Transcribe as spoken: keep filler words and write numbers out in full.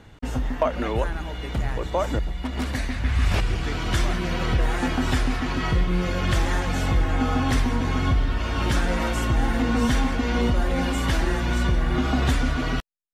Partner, what? What partner?